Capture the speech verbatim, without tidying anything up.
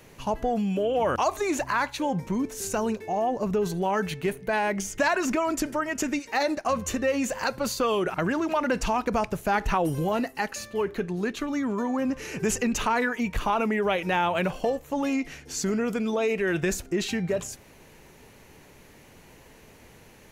couple more of these actual booths selling all of those large gift bags. That is going to bring it to the end of today's episode. I really wanted to talk about the fact how one exploit could literally ruin this entire economy right now, and hopefully sooner than later this issue gets